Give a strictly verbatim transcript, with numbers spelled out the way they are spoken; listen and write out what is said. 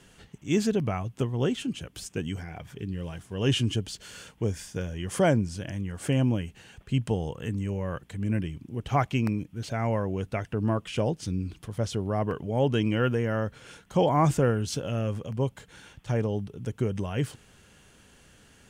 Is it about the relationships that you have in your life, relationships with uh, your friends and your family, people in your community? We're talking this hour with Doctor Mark Schultz and Professor Robert Waldinger. They are co-authors of a book titled The Good Life.